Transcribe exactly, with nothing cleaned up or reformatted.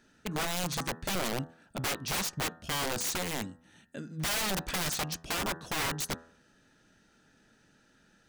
range of opinion about just what Paul is saying. There in the passage, Paul records the